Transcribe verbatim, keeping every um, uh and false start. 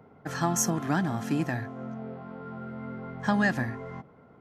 of household runoff either. However,